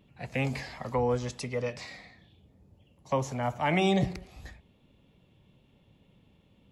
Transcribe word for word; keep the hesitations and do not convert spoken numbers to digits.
I think our goal is just to get it close enough. I mean,